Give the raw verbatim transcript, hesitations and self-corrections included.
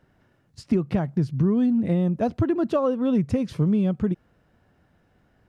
Steel Cactus Brewing, and that's pretty much all it really takes for me. I'm pretty